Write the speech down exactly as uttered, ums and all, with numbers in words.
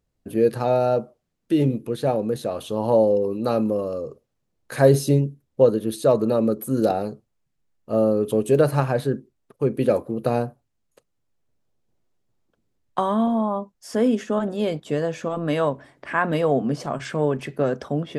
感觉它并不像我们小时候那么开心，或者就笑得那么自然。呃，总觉得他还是会比较孤单。哦，所以说你也觉得说没有他没有我们小时候这个同学